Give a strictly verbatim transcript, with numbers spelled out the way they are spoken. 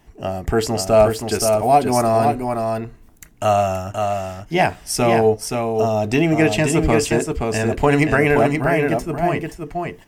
uh, personal uh, stuff, personal just stuff, a lot just going on. A lot going on. Uh, uh, yeah. So, yeah, so uh, didn't even get a chance uh, to post it. To post and it. the point of me bringing it up, bringing it up, to the point. Get to the point.